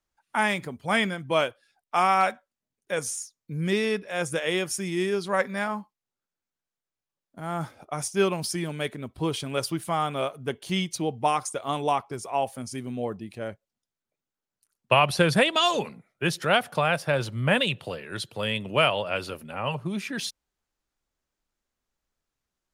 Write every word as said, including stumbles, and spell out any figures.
I ain't complaining, but uh, as mid as the A F C is right now, uh, I still don't see them making a push unless we find a, the key to a box to unlock this offense even more, D K. Bob says, hey, Moan, this draft class has many players playing well as of now. Who's your